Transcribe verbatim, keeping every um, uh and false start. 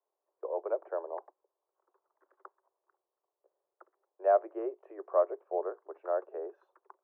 You'll open up Terminal. Navigate to your project folder, which in our case